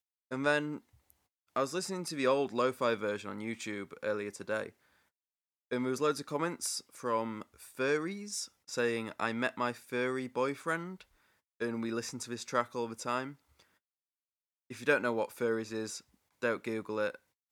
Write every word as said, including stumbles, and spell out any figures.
And then I was listening to the old lo-fi version on YouTube earlier today, and there was loads of comments from furries saying, I met my furry boyfriend, and we listen to this track all the time. If you don't know what furries is, don't Google it.